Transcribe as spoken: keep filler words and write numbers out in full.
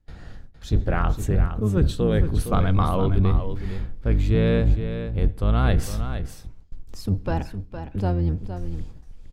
při práci. To se člověku stane málo kdy. Takže je to nice. Super, super. Závidím, závidím.